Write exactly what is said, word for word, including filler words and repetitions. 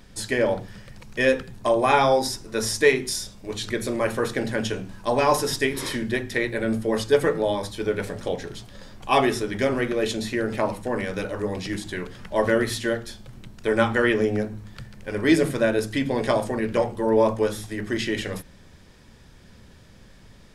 scale, it allows the states, which gets into my first contention, allows the states to dictate and enforce different laws to their different cultures. Obviously, the gun regulations here in California that everyone's used to are very strict. They're not very lenient. And the reason for that is people in California don't grow up with the appreciation of